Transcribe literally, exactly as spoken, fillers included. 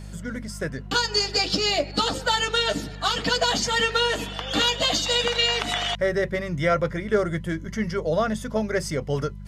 Özgürlük istedi. Kandil'deki dostlarımız, arkadaşlarımız, kardeşlerimiz. H D P'nin Diyarbakır İl Örgütü üçüncü Olağanüstü Kongresi yapıldı.